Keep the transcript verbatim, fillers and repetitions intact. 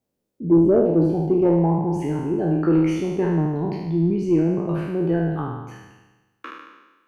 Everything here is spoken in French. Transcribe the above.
Des œuvres sont également conservées dans les collections permanentes du Museum of Modern Art.